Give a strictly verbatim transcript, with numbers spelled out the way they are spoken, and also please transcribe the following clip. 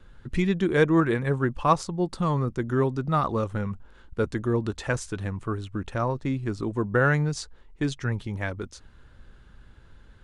repeated to Edward in every possible tone that the girl did not love him, that the girl detested him for his brutality, his overbearingness, his drinking habits.